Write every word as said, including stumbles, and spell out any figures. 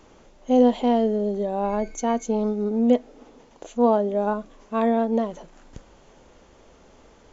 黑的黑热加紧面佛热阿热奈特